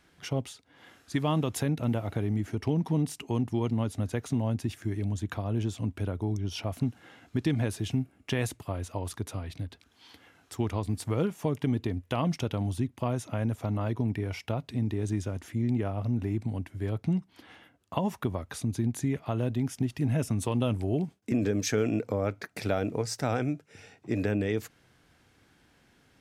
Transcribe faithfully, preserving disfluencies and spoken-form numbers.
Workshops. Sie waren Dozent an der Akademie für Tonkunst und wurden neunzehnhundertsechsundneunzig für ihr musikalisches und pädagogisches Schaffen mit dem Hessischen Jazzpreis ausgezeichnet. zweitausendzwölf folgte mit dem Darmstädter Musikpreis eine Verneigung der Stadt, in der sie seit vielen Jahren leben und wirken. Aufgewachsen sind Sie allerdings nicht in Hessen, sondern wo? In dem schönen Ort Klein-Ostheim in der Nähe